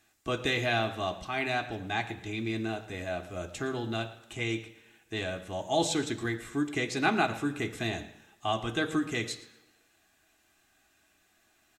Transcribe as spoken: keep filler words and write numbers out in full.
But they have uh, pineapple, macadamia nut, they have uh, turtle nut cake, they have uh, all sorts of great fruit cakes. And I'm not a fruitcake fan, uh, but their fruit cakes